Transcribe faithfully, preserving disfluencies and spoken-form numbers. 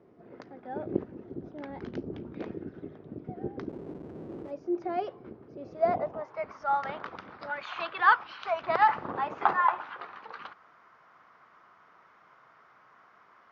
Like up. It's not nice and tight. So you see that? That's going to start dissolving. You want to shake it up, shake it up, nice and nice.